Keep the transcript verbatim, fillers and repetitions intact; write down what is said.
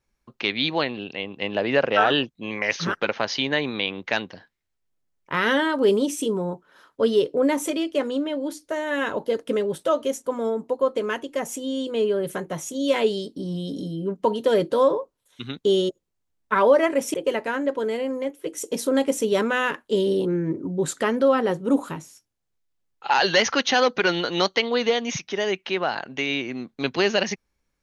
que vivo en, en, en la vida Ah, real me ajá. súper fascina y me encanta. Ah, buenísimo. Oye, una serie que a mí me gusta, o que, que me gustó, que es como un poco temática así, medio de fantasía y, y- y un poquito de todo. Ujú. eh, Ahora recién que la acaban de poner en Netflix, es una que se llama em, Buscando a las Brujas. Ah, la he escuchado, pero no, no tengo idea ni siquiera de qué va. De, ¿me puedes dar así?